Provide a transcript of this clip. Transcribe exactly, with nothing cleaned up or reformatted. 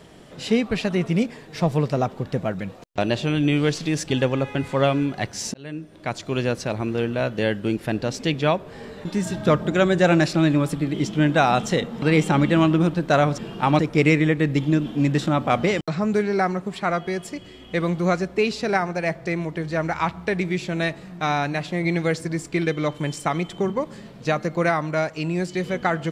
সেই পেশাতেই তিনি সফলতা লাভ করতে পারবেন। National university skill development forum excellent কাজ করে যাচ্ছে, আলহামদুলিল্লাহ, দে আর ডুইং ফ্যান্টাস্টিক জব। চট্টগ্রামে যারা ন্যাশনাল ইউনিভার্সিটির স্টুডেন্টরা আছে, তাদের এই সামিটের মাধ্যমে হচ্ছে তারা আমাদের ক্যারিয়ার রিলেটেড দিক নির্দেশনা পাবে। আলহামদুলিল্লাহ আমরা খুব সাড়া পেয়েছি এবং দু হাজার তেইশ সালে আমাদের একটাই মোটিভ যে আমরা আটটা ডিভিশনে national university skill development summit করব, যাতে করে আমরা এনইউএসডিএফ এর কার্য